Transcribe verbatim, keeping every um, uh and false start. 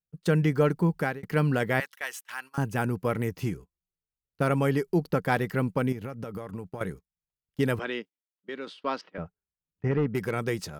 चण्डीगढको कार्यक्रम लगायतका स्थानमा जानुपर्ने थियो, तर मैले उक्त कार्यक्रम पनि रद्द गर्नुपऱ्यो किनभने मेरो स्वास्थ्य धेरै बिग्रँदैछ।